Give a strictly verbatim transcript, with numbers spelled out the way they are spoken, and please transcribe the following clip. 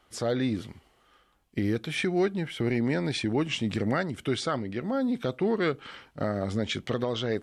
социализм. И это сегодня, в современной, сегодняшней Германии, в той самой Германии, которая, значит, продолжает